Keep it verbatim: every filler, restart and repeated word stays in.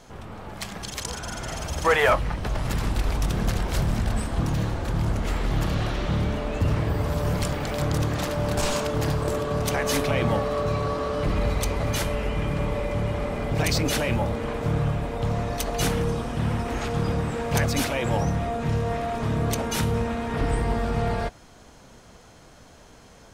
Ready up. Planting Claymore. Placing Claymore. Planting Claymore.